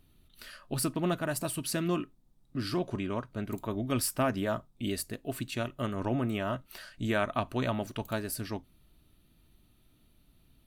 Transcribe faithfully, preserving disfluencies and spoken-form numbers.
O săptămână care a stat sub semnul jocurilor, pentru că Google Stadia este oficial în România, iar apoi am avut ocazia să joc